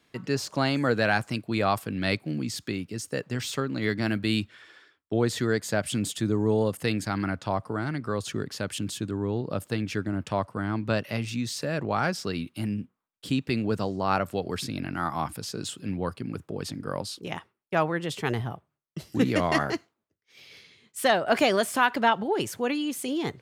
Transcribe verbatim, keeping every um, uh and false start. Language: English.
disclaimer that I think we often make when we speak is that there certainly are going to be boys who are exceptions to the rule of things I'm going to talk around and girls who are exceptions to the rule of things you're going to talk around. But as you said wisely, in keeping with a lot of what we're seeing in our offices and working with boys and girls. Yeah. Y'all, we're just trying to help. We are. So, okay, let's talk about boys. What are you seeing?